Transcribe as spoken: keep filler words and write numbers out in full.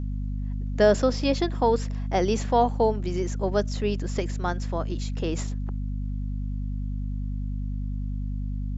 The association hosts at least four home visits over three to six months for each case.